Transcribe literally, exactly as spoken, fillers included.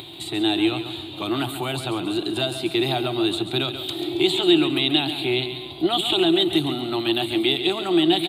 escenario con una fuerza, bueno, ya si querés hablamos de eso, pero eso del homenaje no solamente es un homenaje en vida, es un homenaje